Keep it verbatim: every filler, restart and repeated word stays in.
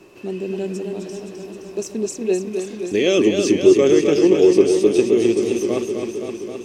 man denn dann so macht. Was findest du denn? Naja, so ein bisschen Poker höre ich da schon raus, sonst hätte ich euch jetzt nicht gefragt.